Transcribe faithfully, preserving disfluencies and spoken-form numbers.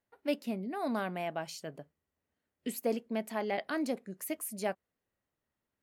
ve kendini onarmaya başladı. Üstelik metaller ancak yüksek sıcak